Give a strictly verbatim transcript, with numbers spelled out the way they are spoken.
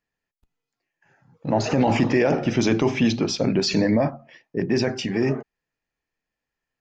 L'ancien amphithéâtre qui faisait office de salle de cinéma est désactivé.